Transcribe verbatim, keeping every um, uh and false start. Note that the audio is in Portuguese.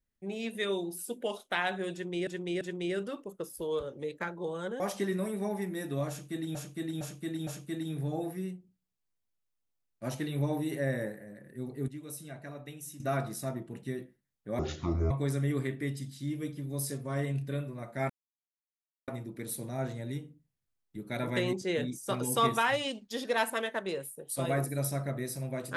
nível suportável de medo, de medo, de medo, porque eu sou meio cagona. Eu acho que ele não envolve medo, eu acho que ele, acho que ele, acho que ele, acho que ele envolve. Eu acho que ele envolve, é, é, eu, eu digo assim, aquela densidade, sabe? Porque eu acho que é uma coisa meio repetitiva e que você vai entrando na carne do personagem ali e o cara vai meio Entendi. que Só, só enlouquecer. vai desgraçar minha cabeça. Só Só vai isso. desgraçar a cabeça, não vai te